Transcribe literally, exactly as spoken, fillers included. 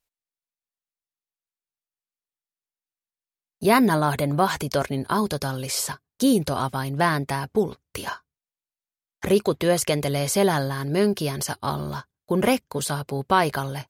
Jännälahden vahtitornin autotallissa kiintoavain vääntää pulttia. Riku työskentelee selällään mönkijänsä alla, kun rekku saapuu paikalle